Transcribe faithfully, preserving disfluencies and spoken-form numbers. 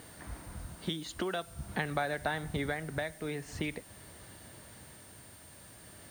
He stood up, and by the time he went back to his seat